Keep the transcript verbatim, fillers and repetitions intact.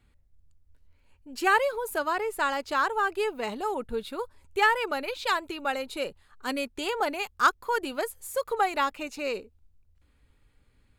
જ્યારે હું સવારે સાડા ચાર વાગ્યે વહેલો ઉઠું છું ત્યારે મને શાંતિ મળે છે અને તે મને આખો દિવસ સુખમય રાખે છે.